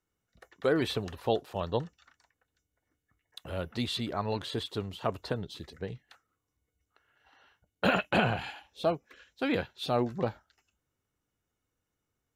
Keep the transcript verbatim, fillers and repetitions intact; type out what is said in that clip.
very similar to fault find on. Uh, D C analog systems have a tendency to be. so, so yeah, so uh,